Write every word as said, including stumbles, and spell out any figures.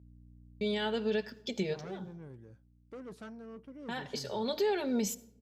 Dünyada bırakıp gidiyor değil mi? Aynen öyle. Böyle senden oturuyoruz Ha, ya işte şimdi. onu diyorum mis.